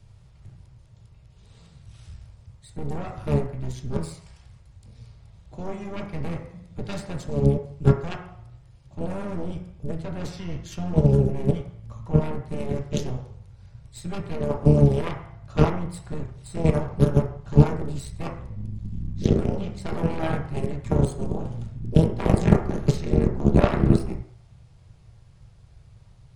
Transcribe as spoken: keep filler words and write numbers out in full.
それでは早送りします。こういうわけで私たちもまたこのようにおびただしい生の人間に囲まれている以上、すべてのものには絡みつく罪を金繰り捨て、自分に定められている競争を忍耐強く走り抜こうではありません。